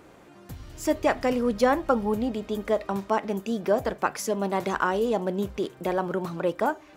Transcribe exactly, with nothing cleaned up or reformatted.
Setiap kali hujan, penghuni di tingkat empat dan tiga terpaksa menadah air yang menitik dalam rumah mereka